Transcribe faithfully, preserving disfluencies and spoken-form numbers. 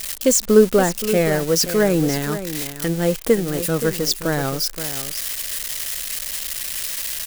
His blue-black hair was gray now and lay thinly over his brows.